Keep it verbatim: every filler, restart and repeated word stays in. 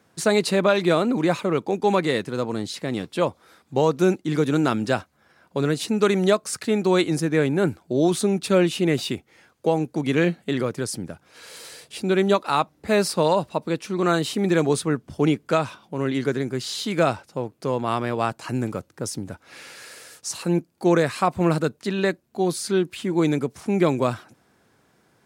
일상의 재발견, 우리 하루를 꼼꼼하게 들여다보는 시간이었죠. 뭐든 읽어주는 남자. 오늘은 신도림역 스크린도어에 인쇄되어 있는 오승철 시인의 시 꿩꾸기를 읽어드렸습니다. 신도림역 앞에서 바쁘게 출근하는 시민들의 모습을 보니까 오늘 읽어드린 그 시가 더욱더 마음에 와 닿는 것 같습니다. 산골에 하품을 하듯 찔레꽃을 피우고 있는 그 풍경과